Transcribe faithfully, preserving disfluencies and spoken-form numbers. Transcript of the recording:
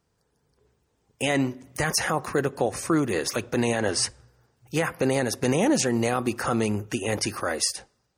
And that's how critical fruit is, like bananas. Yeah, bananas. Bananas are now becoming the Antichrist.